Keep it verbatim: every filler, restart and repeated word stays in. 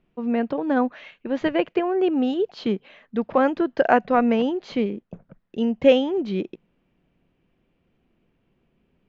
movimento ou não. E você vê que tem um limite do quanto t- a tua mente entende